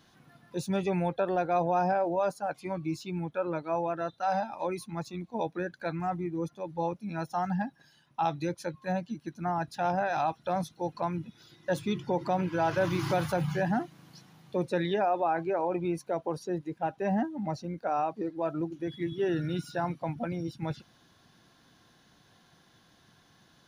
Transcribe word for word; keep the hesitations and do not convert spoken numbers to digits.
इसमें जो मोटर लगा हुआ है वह साथियों डीसी मोटर लगा हुआ रहता है और इस मशीन को ऑपरेट करना भी दोस्तों बहुत ही आसान है। आप देख सकते हैं कि कितना अच्छा है। आप टर्न्स को कम, स्पीड को कम ज़्यादा भी कर सकते हैं। तो चलिए अब आगे और भी इसका प्रोसेस दिखाते हैं। मशीन का आप एक बार लुक देख लीजिए। निशाम कंपनी इस मशीन